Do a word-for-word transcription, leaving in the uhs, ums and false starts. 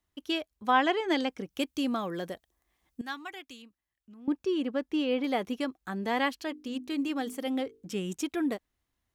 ക്ക് വളരെ നല്ല ക്രിക്കറ്റ് ടീമാ ഉള്ളത്. നമ്മടെ ടീം നൂറ്റി ഇരുപത്തിയേഴിലധികം അന്താരാഷ്ട്ര ടി ട്വന്റി മത്സരങ്ങൾ ജയിച്ചിട്ടുണ്ട്.